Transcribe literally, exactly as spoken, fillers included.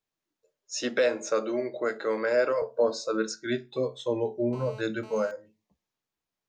Si pensa dunque che Omero possa aver scritto solo uno dei due poemi.